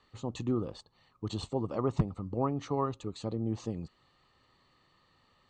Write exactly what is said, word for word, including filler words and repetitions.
personal to-do list, which is full of everything from boring chores to exciting new things.